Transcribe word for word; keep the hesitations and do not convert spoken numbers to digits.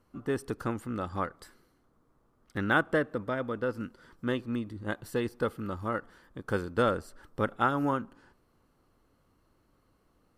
this to come from the heart. And not that the Bible doesn't make me say stuff from the heart, because it does. But I want